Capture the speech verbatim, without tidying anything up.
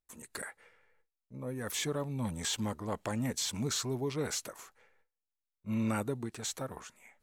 преступника. Но я все равно не смогла понять смысл его жестов. Надо быть осторожнее.